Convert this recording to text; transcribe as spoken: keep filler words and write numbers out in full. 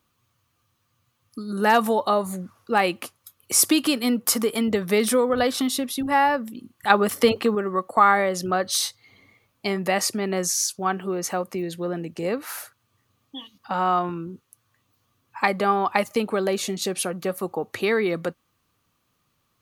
level of like speaking into the individual relationships you have, I would think it would require as much investment as one who is healthy is willing to give. Um, I don't, I think relationships are difficult, period, but